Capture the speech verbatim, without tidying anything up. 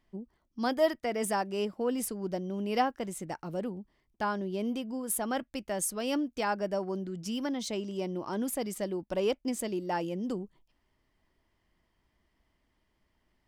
mother ತೆರೇಸಾಗೆ ಹೋಲಿಸುವುದನ್ನು ನಿರಾಕರಿಸಿದ ಅವರು, ತಾನು ಎಂದಿಗೂ ಸಮರ್ಪಿತ ಸ್ವಯಂತ್ಯಾಗದ ಒಂದು ಜೀವನಶೈಲಿಯನ್ನು ಅನುಸರಿಸಲು ಪ್ರಯತ್ನಿಸಲಿಲ್ಲ ಎಂದು